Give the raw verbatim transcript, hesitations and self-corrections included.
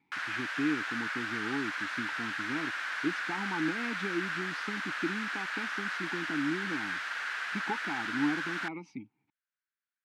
G T com motor V oito, cinco ponto zero, esse carro uma média aí de uns cento e trinta até cento e cinquenta mil reais. Ficou caro, não era tão caro assim.